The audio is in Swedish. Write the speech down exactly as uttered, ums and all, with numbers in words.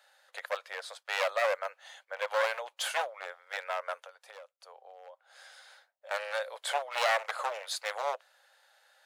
vilka kvaliteter som spelare, men, men det var en otrolig vinnarmentalitet och, och en otrolig ambitionsnivå.